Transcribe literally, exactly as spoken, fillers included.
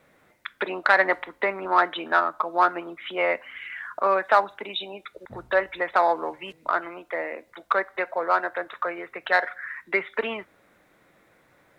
prin care ne putem imagina că oamenii fie uh, s-au sprijinit cu, cu tălpile sau au lovit anumite bucăți de coloană pentru că este chiar desprins